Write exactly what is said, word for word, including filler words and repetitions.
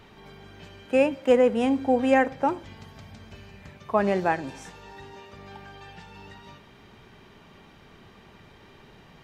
que quede bien cubierto con el barniz.